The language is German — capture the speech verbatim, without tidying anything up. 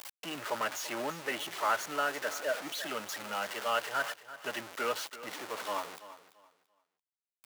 Die Information, welche Phasenlage das R Y-Signal gerade hat, wird im Burst mit übertragen.